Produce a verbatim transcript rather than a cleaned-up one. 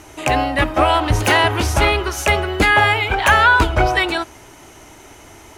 And I promise every single single